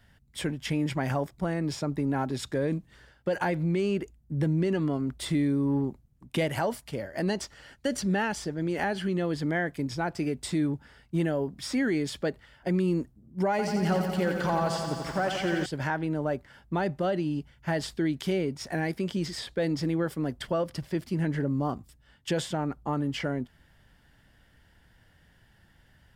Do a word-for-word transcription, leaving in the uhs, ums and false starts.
sort of change my health plan to something not as good. But I've made the minimum to get health care. And that's that's massive. I mean, as we know as Americans, not to get too, you know, serious, but I mean, rising healthcare costs, the pressures of having to, like, my buddy has three kids, and I think he spends anywhere from like twelve to fifteen hundred a month just on, on insurance.